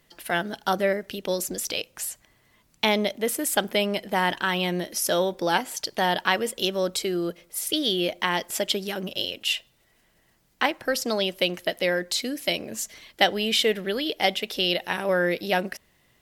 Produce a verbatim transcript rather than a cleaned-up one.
from other people's mistakes. And this is something that I am so blessed that I was able to see at such a young age. I personally think that there are two things that we should really educate our young